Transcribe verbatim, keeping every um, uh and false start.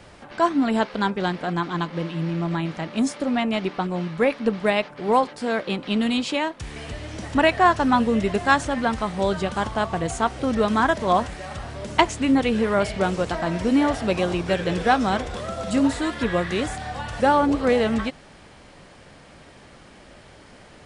Kah melihat penampilan keenam anak band ini memainkan instrumennya di panggung Break the Break World Tour in Indonesia? Mereka akan manggung di The Casablanca Hall, Jakarta pada Sabtu dua Maret loh. Ex-Dinnery Heroes beranggotakan Gunil sebagai leader dan drummer, Jungsu keyboardist, Gaon rhythm